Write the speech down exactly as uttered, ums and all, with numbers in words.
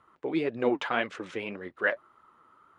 but we had no time for vain regret.